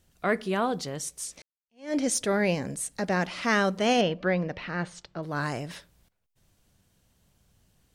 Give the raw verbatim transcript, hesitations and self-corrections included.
archaeologists, and historians about how they bring the past alive.